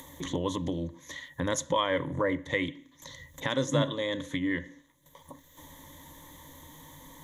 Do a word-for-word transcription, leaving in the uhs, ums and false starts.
Plausible, and that's by Ray Peat. How does that land for you?